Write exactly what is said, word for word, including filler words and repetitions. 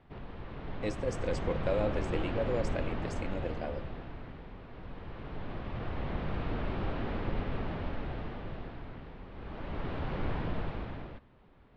Esta es transportada desde el hígado hasta el intestino delgado.